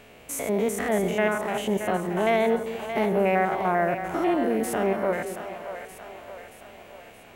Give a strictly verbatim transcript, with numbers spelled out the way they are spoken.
And these are the general questions of when and where are home roofs on Earth.